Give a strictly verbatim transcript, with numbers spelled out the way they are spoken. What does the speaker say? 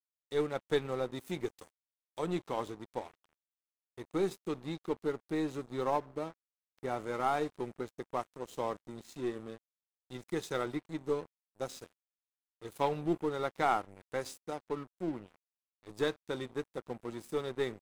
è una pennola di fegato, ogni cosa di porco. E questo dico per peso di roba che averai con queste quattro sorti insieme, il che sarà liquido da sé. E fa un buco nella carne, pesta col pugno, e getta lì detta composizione dentro,